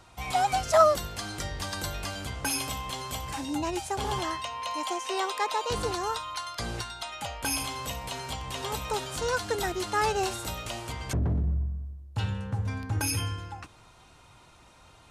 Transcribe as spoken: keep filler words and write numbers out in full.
どうでしょう。雷様は優しいお方ですよ。もっと強くなりたいです。